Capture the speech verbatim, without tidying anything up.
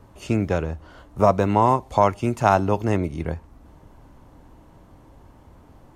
پارکینگ داره و به ما پارکینگ تعلق نمیگیره.